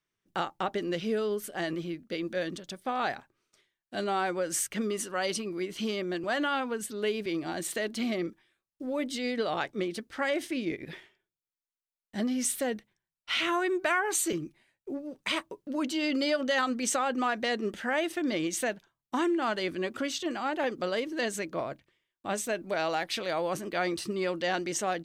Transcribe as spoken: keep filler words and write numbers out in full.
uh, up in the hills, and he'd been burnt at a fire. And I was commiserating with him. And when I was leaving, I said to him, "Would you like me to pray for you?" And he said, "How embarrassing. How, would you kneel down beside my bed and pray for me?" He said, "I'm not even a Christian. I don't believe there's a God." I said, "Well, actually, I wasn't going to kneel down beside